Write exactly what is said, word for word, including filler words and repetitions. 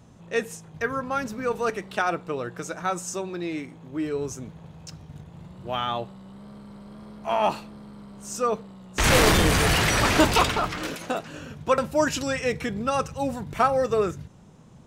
It's it reminds me of like a caterpillar because it has so many wheels and wow. Oh, so so amazing. But unfortunately, it could not overpower those